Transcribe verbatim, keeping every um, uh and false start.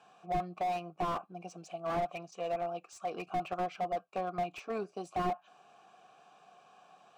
one thing that, I guess I'm saying a lot of things today that are like slightly controversial, but they're my truth, is that